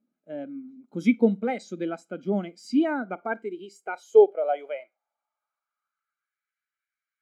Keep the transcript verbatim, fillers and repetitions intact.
ehm, così complesso della stagione, sia da parte di chi sta sopra la Juventus,